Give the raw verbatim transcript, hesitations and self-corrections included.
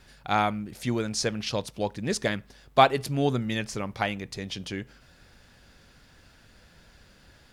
Um, fewer than seven shots blocked in this game. But it's more the minutes that I'm paying attention to.